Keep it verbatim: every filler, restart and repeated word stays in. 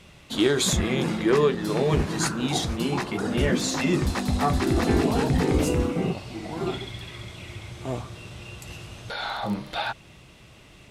Quer sim, violões, sneak, nercy. Ah. Um,